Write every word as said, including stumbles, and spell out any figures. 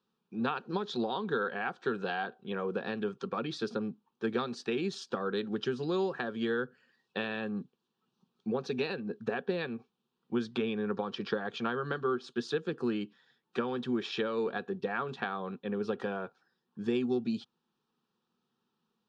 not much longer after that, you know, the end of the buddy system, the Gun Stays started, which was a little heavier. And once again, that band was gaining a bunch of traction. I remember specifically going to a show at the Downtown, and it was like a They Will Be